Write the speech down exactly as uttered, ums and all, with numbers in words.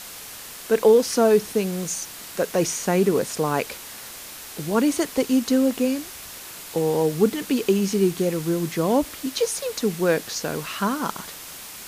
but also things that they say to us like, what is it that you do again? Or wouldn't it be easy to get a real job? You just seem to work so hard.